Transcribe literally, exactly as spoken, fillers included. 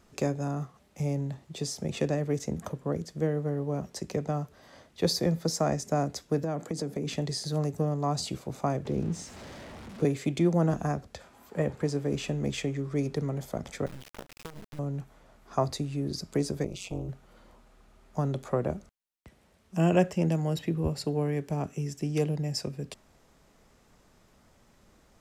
gather and just make sure that everything cooperates very, very well together. Just to emphasize that without preservation, this is only going to last you for five days. But if you do want to add uh, preservation, make sure you read the manufacturer on how to use the preservation on the product. Another thing that most people also worry about is the yellowness of it.